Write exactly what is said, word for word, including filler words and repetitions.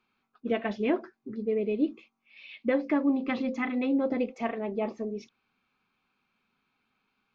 Irakasleok, bide bererik, dauzkagun ikasle txarrenei notarik txarrenak jartzen dizkiegu.